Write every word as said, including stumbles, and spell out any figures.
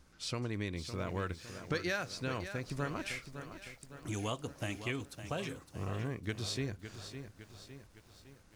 So many meanings so to that word. That but word. yes, no, but yes, thank you very much. Thank you very much. You're welcome. Thank you. It's a pleasure. All right. Good to see you. Good to see you. Good to see you. Good to see you.